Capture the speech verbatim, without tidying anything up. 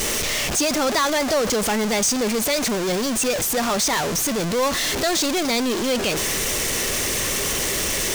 街头大乱斗就发生在新北市三重仁义街，四号下午四点多，当时一对男女因为感